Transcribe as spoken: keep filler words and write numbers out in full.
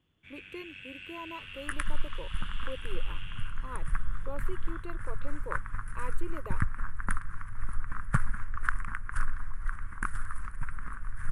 ᱢᱤᱫᱴᱮᱱ ᱦᱤᱨᱠᱟᱹ ᱟᱱᱟᱜ ᱠᱟᱹᱭ ᱞᱮᱠᱟᱛᱮ ᱠᱚ ᱯᱟᱹᱛᱭᱟᱹᱜᱼᱟ ᱟᱨ ᱯᱨᱚᱥᱤᱠᱤᱭᱩᱴᱚᱨ ᱠᱚᱴᱷᱮᱱ ᱠᱚ ᱟᱹᱨᱡᱤ ᱞᱮᱫᱟ